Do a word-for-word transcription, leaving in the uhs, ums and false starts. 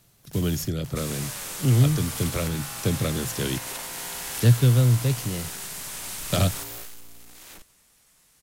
Spomeň si na prameň. Mm-hmm. A ten, ten prameň, ten prameň ste vy. Ďakujem veľmi pekne. A